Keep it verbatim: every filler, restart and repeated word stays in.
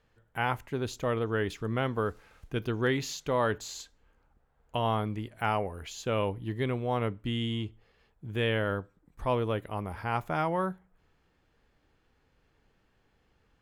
after the start of the race. Remember that the race starts on the hour, so you're going to want to be there probably like on the half hour.